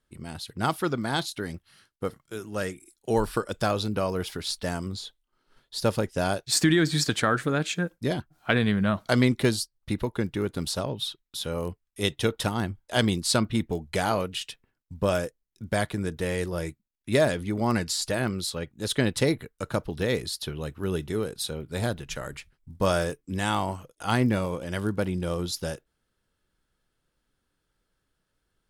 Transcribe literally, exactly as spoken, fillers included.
mastered, not for the mastering, but like, or for a thousand dollars for stems, stuff like that. Studios used to charge for that shit? Yeah. I didn't even know. I mean, because people couldn't do it themselves. So it took time. I mean, some people gouged, but back in the day, like, yeah, if you wanted stems, like it's going to take a couple days to like really do it. So they had to charge. But now I know, and everybody knows that